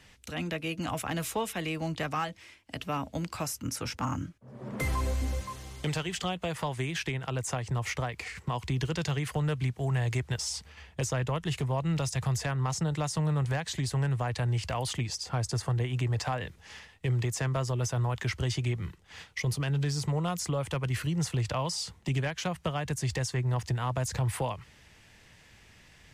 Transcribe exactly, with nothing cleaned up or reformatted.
drängen dagegen auf eine Vorverlegung der Wahl, etwa um Kosten zu sparen. Im Tarifstreit bei V W stehen alle Zeichen auf Streik. Auch die dritte Tarifrunde blieb ohne Ergebnis. Es sei deutlich geworden, dass der Konzern Massenentlassungen und Werksschließungen weiter nicht ausschließt, heißt es von der I G Metall. Im Dezember soll es erneut Gespräche geben. Schon zum Ende dieses Monats läuft aber die Friedenspflicht aus. Die Gewerkschaft bereitet sich deswegen auf den Arbeitskampf vor.